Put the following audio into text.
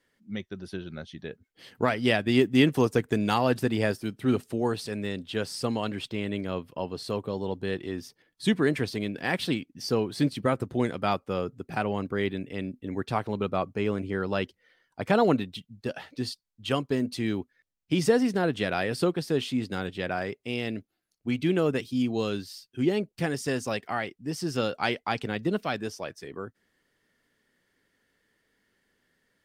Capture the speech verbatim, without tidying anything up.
make the decision that she did. Right. Yeah. The the influence, like the knowledge that he has through through the Force, and then just some understanding of of Ahsoka a little bit is super interesting. And actually, so since you brought up the point about the the Padawan braid, and and and we're talking a little bit about Baylan here, like I kind of wanted to j- just jump into. He says he's not a Jedi. Ahsoka says she's not a Jedi, and we do know that he was. Huyang kind of says like, all right, this is a I I can identify this lightsaber.